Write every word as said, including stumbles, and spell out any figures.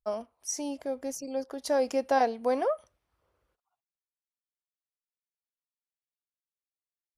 Oh, sí, creo que sí lo he escuchado. ¿Y qué tal? Bueno,